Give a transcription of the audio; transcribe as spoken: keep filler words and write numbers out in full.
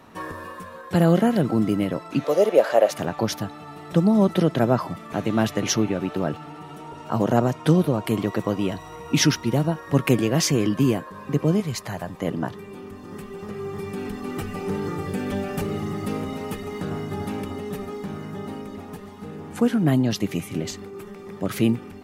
Para ahorrar algún dinero y poder viajar hasta la costa, tomó otro trabajo, además del suyo habitual. Ahorraba todo aquello que podía y suspiraba porque llegase el día de poder estar ante el mar. Fueron años difíciles. Por fin,